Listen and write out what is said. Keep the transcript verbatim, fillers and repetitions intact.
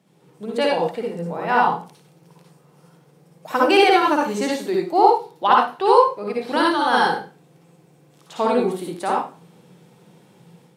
문제가 어떻게 되는 거예요? 관계대명사 되실 수도 있고 what도 여기 불완전한 절이 올 수 있죠.